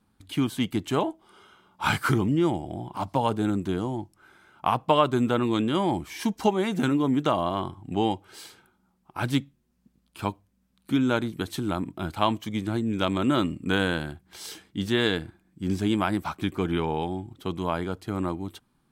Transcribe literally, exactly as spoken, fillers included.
키울 수 있겠죠? 아, 그럼요. 아빠가 되는데요. 아빠가 된다는 건요, 슈퍼맨이 되는 겁니다. 뭐 아직 겪을 날이 며칠 남, 다음 주긴 합니다만은, 네, 이제 인생이 많이 바뀔 거요. 저도 아이가 태어나고